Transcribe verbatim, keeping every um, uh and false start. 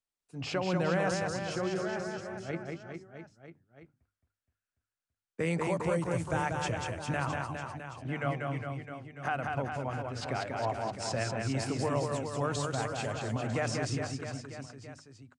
and showing their asses. Show your asses, right? Right, right, right, right, right. They incorporate the fact check. Now, you know, you know, you know how to poke fun at this guy off. He's the world's worst fact checker. My guess is he